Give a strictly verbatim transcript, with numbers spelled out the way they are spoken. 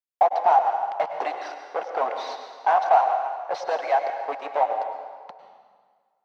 Odpar, edrych, wrth gwrs, a pha, ystyried wedi bod.